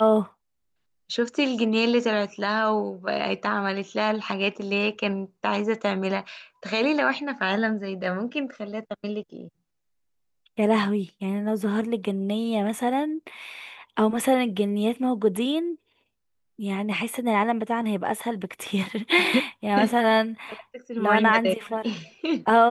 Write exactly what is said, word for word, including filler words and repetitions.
اه. شفتي الجنيه اللي طلعت لها وبقت عملت لها الحاجات اللي هي كانت عايزة تعملها؟ تخيلي لو احنا في عالم زي ده ممكن تخليها تعمل لك ايه؟ يا لهوي، يعني لو ظهر لي جنية مثلا، او مثلا الجنيات موجودين، يعني حاسه ان العالم بتاعنا هيبقى اسهل بكتير. يعني مثلا تغسل لو انا المواعين عندي بدالي. فرح. اه